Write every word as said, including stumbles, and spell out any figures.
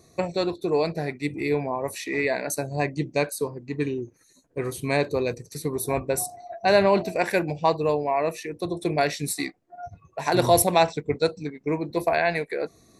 رحت يا دكتور هو انت هتجيب ايه وما اعرفش ايه، يعني مثلا هل هتجيب داكس وهتجيب ال- الرسومات ولا هتكتسب الرسومات بس؟ قال انا قلت في اخر محاضره وما اعرفش إيه. قلت له دكتور معلش نسيت. راح قال لي مم. خلاص هبعت ريكوردات لجروب الدفعه يعني وكده.